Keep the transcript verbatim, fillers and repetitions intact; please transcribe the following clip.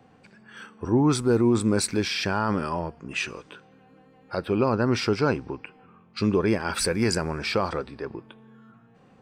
روز به روز مثل شمع آب می شد. فتح‌الله آدم شجاعی بود، چون دوره افسری زمان شاه را دیده بود.